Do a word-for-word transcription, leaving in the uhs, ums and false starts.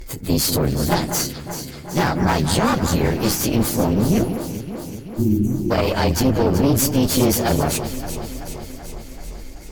these sort of events. Now, my job here is to inform you. Way I do will read speeches, I watch